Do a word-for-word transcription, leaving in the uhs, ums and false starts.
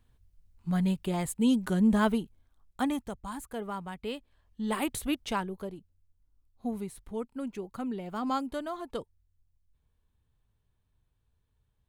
મને ગેસની ગંધ આવી અને તપાસ કરવા માટે લાઈટ સ્વીચ ચાલુ કરી. હું વિસ્ફોટનું જોખમ લેવા માંગતો ન હતો.